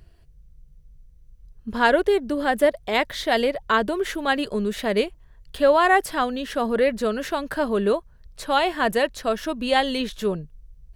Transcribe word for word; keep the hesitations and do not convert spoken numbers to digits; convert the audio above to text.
ভারতের দুহাজার এক সালের আদমশুমারি অনুসারে খেরওয়ারা ছাওনি শহরের জনসংখ্যা হল ছয় হাজার ছশো বিয়াল্লিশ জন।